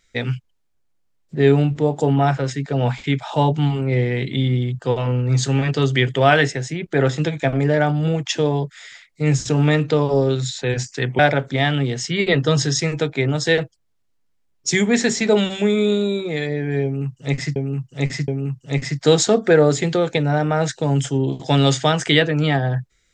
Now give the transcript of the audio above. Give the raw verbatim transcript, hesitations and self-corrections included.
de un poco más así como hip hop mm, eh, y con instrumentos virtuales y así, pero siento que Camila era mucho instrumentos, este, guitarra, piano y así, entonces siento que, no sé, si hubiese sido muy eh, exi- exi- exitoso, pero siento que nada más con su, con los fans que ya tenía